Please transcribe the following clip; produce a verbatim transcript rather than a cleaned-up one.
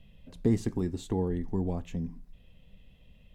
It's basically the story we're watching.